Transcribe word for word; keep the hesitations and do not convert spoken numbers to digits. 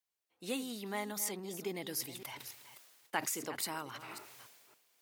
Její jméno se nikdy nedozvíte. Tak si to přála.